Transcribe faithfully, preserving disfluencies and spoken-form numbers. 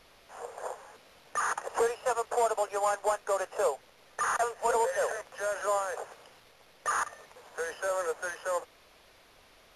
thirty-seven portable, you're on one, go to two. seven portable two. Charge line. thirty-seven to thirty-seven.